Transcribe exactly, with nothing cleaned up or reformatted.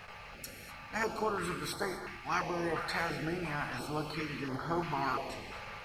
The headquarters of the State Library of Tasmania is located in Hobart.